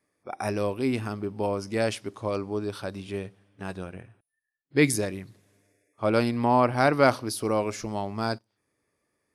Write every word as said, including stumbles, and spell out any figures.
و علاقه‌ای هم به بازگشت به کالبد خدیجه نداره. بگذریم. حالا این مار هر وقت به سراغ شما اومد